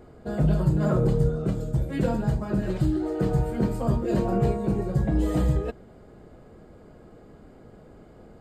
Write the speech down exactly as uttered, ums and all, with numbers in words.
No, no, no. Freedom like Mandela. Free from bed, I make me